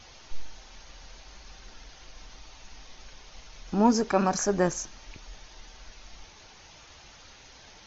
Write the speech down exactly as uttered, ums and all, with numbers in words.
музыка мерседес